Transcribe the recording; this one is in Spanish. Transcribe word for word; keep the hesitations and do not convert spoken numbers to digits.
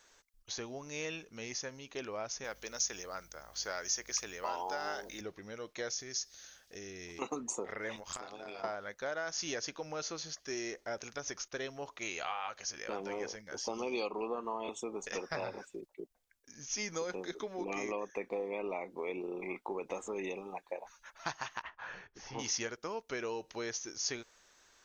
Según él, me dice a mí que lo hace apenas se levanta. O sea, dice que se levanta Oh, y lo primero que hace es eh, se, se remojar baña. la, la cara. Sí, así como esos este, atletas extremos que, ah, que se Está, levantan y me- hacen está así. medio rudo, ¿no? Ese despertar, así que, Sí, no, es, que es que como luego, que... luego te caiga la- el cubetazo de hielo en la cara. Sí, cierto, pero pues